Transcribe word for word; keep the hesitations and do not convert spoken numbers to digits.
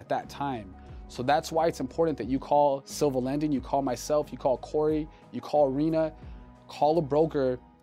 at that time. So that's why it's important that you call Silva Lending, you call myself, you call Corey, you call Rena, call a broker